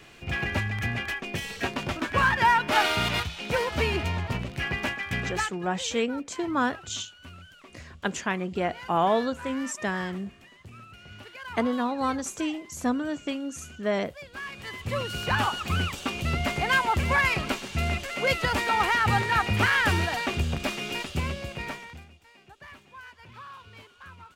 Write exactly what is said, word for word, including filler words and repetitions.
Just rushing too much. I'm trying to get all the things done. And in all honesty, some of the things that... Too short. And I'm afraid we just don't have enough time left.